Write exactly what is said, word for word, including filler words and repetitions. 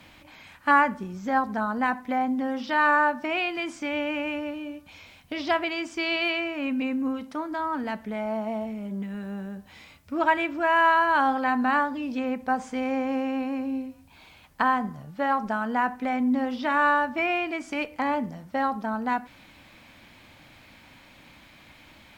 À dix heures dans la plaine, j'avais laissé, j'avais laissé mes moutons dans la plaine pour aller voir la mariée passer. À neuf heures dans la plaine, j'avais laissé, à neuf heures dans la plaine.